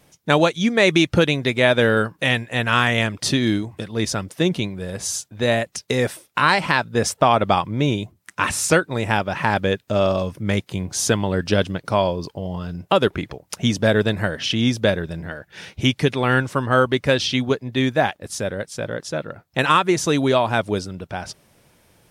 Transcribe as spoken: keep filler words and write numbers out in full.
Now, what you may be putting together, and, and I am too, at least I'm thinking this, that if I have this thought about me, I certainly have a habit of making similar judgment calls on other people. He's better than her. She's better than her. He could learn from her because she wouldn't do that, et cetera, et cetera, et cetera. And obviously, we all have wisdom to pass.